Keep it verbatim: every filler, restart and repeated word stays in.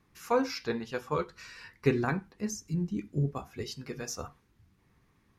vollständig erfolgt, gelangt es in die Oberflächengewässer.